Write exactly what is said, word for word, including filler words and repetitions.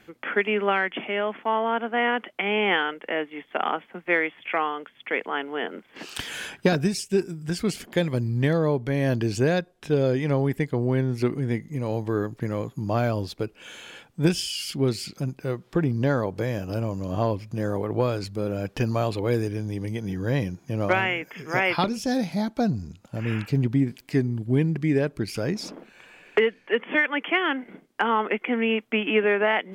pretty large hail fall out of that, and, as you saw, some very strong straight-line winds. Yeah, this this was kind of a narrow band. Is that, uh, you know, we think of winds, we think, you know, over, you know, miles, but this was a, a pretty narrow band. I don't know how narrow it was, but uh, ten miles away, they didn't even get any rain. You know, right, right. How does that happen? I mean, can you be can wind be that precise? It it certainly can. Um, it can be, be either that